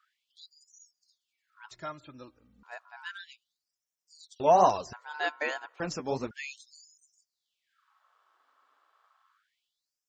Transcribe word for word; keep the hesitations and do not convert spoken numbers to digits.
Which comes from the laws, the principles of